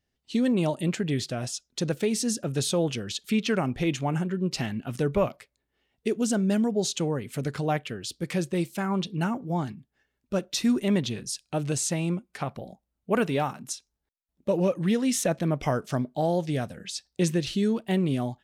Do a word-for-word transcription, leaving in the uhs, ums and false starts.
Hugh and Neil introduced us to the faces of the soldiers featured on page one hundred ten of their book. It was a memorable story for the collectors because they found not one, but two images of the same couple. What are the odds? But what really set them apart from all the others is that Hugh and Neil